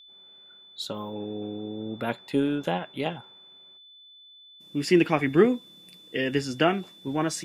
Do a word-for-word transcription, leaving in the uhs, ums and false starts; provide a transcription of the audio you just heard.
So back to that, yeah. We've seen the coffee brew. Uh, this is done. We want to see